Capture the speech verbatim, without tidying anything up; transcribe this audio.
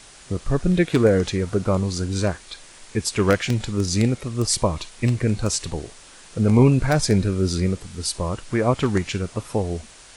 The perpendicularity of the gun was exact, its direction to the zenith of the spot incontestable, and the moon passing to the zenith of the spot, we ought to reach it at the full.